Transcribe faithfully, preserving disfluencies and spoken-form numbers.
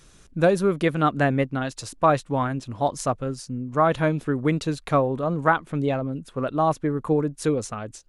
Those who have given up their midnights to spiced wines and hot suppers and ride home through winter's cold unwrapped from the elements will at last be recorded suicides.